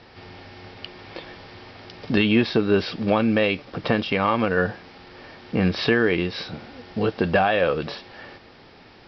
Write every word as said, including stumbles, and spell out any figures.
the use of this one meg potentiometer in series with the diodes